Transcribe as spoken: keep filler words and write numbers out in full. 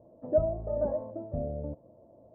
Don't let